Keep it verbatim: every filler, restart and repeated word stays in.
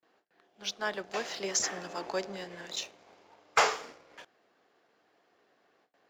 нужна любовь лесом новогодняя ночь